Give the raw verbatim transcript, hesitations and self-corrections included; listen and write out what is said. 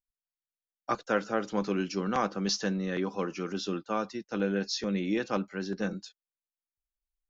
Aktar tard matul il-ġurnata mistennija joħorġu r-riżultati tal-elezzjonijiet għall-President.